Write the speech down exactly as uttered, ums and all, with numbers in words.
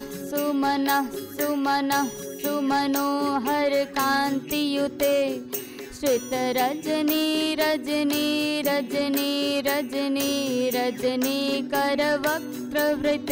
सुमनः सुमनः सुमनोहर कांतियुते श्रितरजनी Rajni Rajni Rajni Rajni करवक्त्रवृते